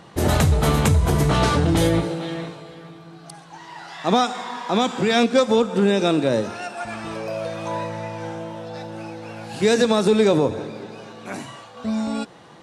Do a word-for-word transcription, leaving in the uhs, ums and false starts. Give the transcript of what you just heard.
আমাৰ আমাৰ প্ৰিয়াংকাই বহুত ধুনীয়া গান গায় সি আজি মাজুলী গাব